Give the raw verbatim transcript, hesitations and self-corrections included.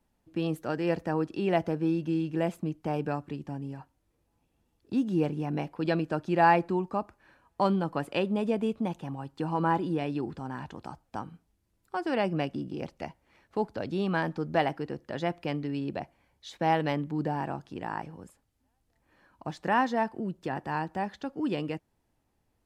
Pénzt ad érte, hogy élete végéig lesz mit tejbe aprítania. Ígérje meg, hogy amit a királytól kap, annak az egynegyedét nekem adja, ha már ilyen jó tanácsot adtam. Az öreg megígérte. Fogta a gyémántot, belekötötte a zsebkendőjébe, s felment Budára a királyhoz. A strázsák útját állták, csak úgy engedték,